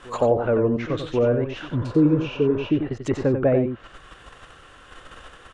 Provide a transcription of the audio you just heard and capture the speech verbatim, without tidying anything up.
call her untrustworthy until you're sure she has disobeyed